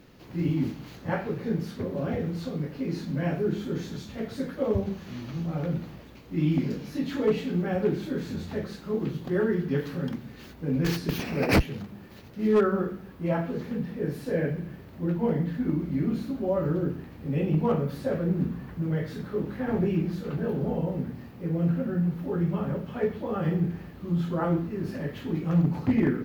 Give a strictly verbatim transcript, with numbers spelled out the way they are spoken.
The applicant's reliance on the case of Mathers versus Texaco. Mm-hmm. uh, the situation of Mathers versus Texaco was very different than this situation. Here, the applicant has said, we're going to use the water in any one of seven New Mexico counties and along a one hundred forty mile pipeline whose route is actually unclear.